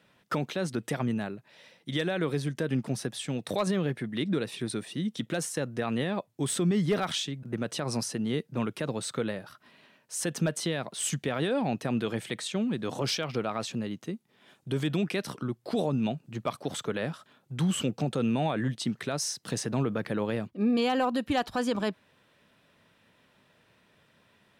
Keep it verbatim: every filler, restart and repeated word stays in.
qu'en classe de terminale. Il y a là le résultat d'une conception Troisième République de la philosophie qui place cette dernière au sommet hiérarchique des matières enseignées dans le cadre scolaire. Cette matière supérieure en termes de réflexion et de recherche de la rationalité devait donc être le couronnement du parcours scolaire, d'où son cantonnement à l'ultime classe précédant le baccalauréat. Mais alors depuis la Troisième République,